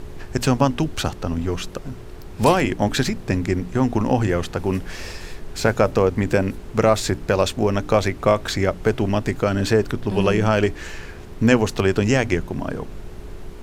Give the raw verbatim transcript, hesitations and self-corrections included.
Että se on vaan tupsahtanut jostain. Vai onko se sittenkin jonkun ohjausta, kun sä katsoit, miten Brassit pelasi vuonna kahdeksankymmentäkaksi ja Petu Matikainen seitsemänkymmentäluvulla mm. ihaili Neuvostoliiton jääkiekkomaajoukkoa.